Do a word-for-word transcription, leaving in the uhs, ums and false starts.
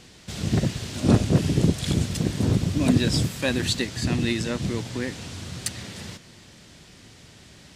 I'm going to just feather stick some of these up real quick.